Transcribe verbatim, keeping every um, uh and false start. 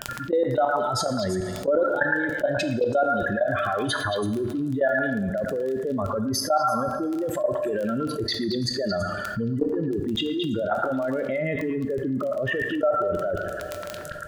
ते जावन आसा मागीर परत आनी एक तांची गजाल म्हटल्यार हावस हावस बोटींग जे आमी म्हणटा पळय ते म्हाका दिसता हांवें पयले फावट केरळानूच एक्सपिरियन्स केला. म्हणजे ते बोटीचेर घरा प्रमाणे हे हे करून ते तुमकां अशे टुराक व्हरतात